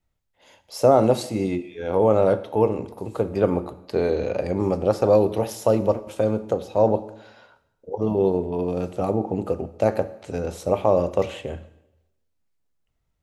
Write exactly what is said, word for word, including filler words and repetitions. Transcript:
بس انا عن نفسي، هو انا لعبت كون كونكر دي لما كنت ايام المدرسه بقى، وتروح السايبر فاهم انت واصحابك تقعدوا تلعبوا كونكر وبتاع، كانت الصراحه طرش يعني.